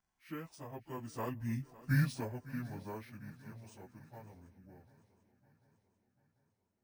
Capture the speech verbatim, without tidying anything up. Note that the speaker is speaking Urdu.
شیخ صاحب کا وصال بھی پیر صاحب کے مزار شریف کے مسافر خانہ میں ہوا۔